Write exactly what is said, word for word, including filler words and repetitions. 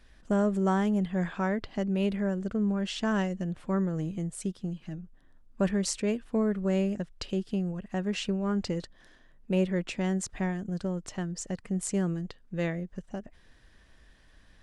Love lying in her heart had made her a little more shy than formerly in seeking him, but her straightforward way of taking whatever she wanted made her transparent little attempts at concealment very pathetic.